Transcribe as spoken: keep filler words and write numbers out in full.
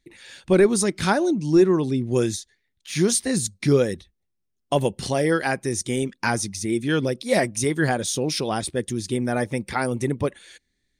But it was like Kylan literally was just as good of a player at this game as Xavier. Like, yeah, Xavier had a social aspect to his game that I think Kylan didn't, but